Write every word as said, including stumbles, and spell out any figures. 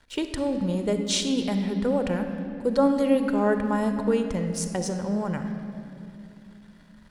She told me that she and her daughter could only regard my acquaintance as an honor.